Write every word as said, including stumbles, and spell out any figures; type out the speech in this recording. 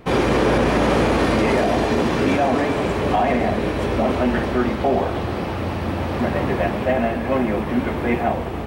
one thirty-four. Running to San Antonio due to late hours.